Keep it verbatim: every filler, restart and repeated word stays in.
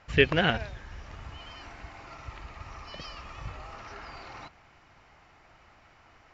सिर्फ ना